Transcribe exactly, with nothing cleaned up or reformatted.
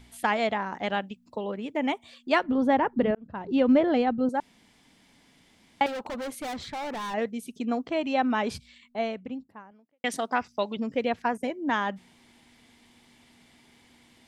saia era, era de colorida, né? E a blusa era branca. E eu melei a blusa. Aí eu comecei a chorar. Eu disse que não queria mais é, brincar, não queria soltar fogos, não queria fazer nada.